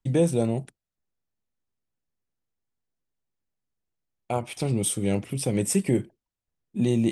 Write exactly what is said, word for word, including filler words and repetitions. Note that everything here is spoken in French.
Il baise là, non? Ah putain, je me souviens plus de ça. Mais tu sais que les, les,